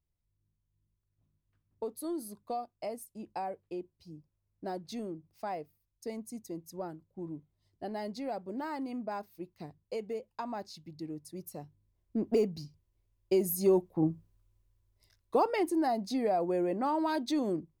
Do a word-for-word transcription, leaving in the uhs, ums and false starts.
Òtù nzukọ SERAP na Juun fifth, twenty twenty-one kwuru na Naịjirịa bụ naanị mba Afrịka ebe a machibidoro Twitter. Mkpebi eziokwu? Gọọmenti Naịjirịa were n'ọnwa Juun